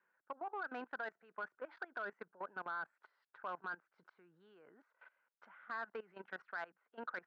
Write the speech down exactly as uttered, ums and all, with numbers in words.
But what will it mean for those people, especially those who bought in the last twelve months to two years, to have these interest rates increase